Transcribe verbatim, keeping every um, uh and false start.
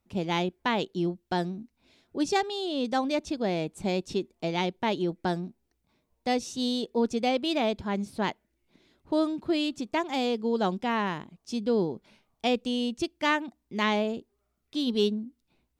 起来拜油饭。为什么农历七月初七会来拜油饭？就是有一个美丽传说，分开一档的牛郎甲织女会伫即天来见面，